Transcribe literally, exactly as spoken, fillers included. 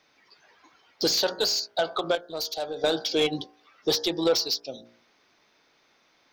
The circus acrobat must have a well-trained vestibular system.